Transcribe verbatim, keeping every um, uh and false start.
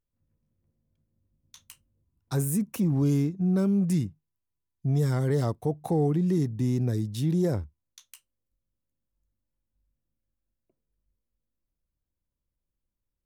Azikiwe Nnamdi ni ààrẹ àkọ́kọ́ orílẹ̀-èdè Nàìjíríà.